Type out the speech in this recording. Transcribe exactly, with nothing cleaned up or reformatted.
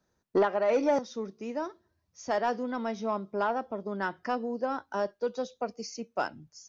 La graella de sortida serà d'una major amplada per donar cabuda a tots els participants.